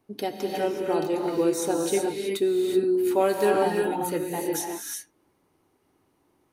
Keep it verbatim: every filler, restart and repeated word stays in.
Cathedral project was subject to further ongoing setbacks.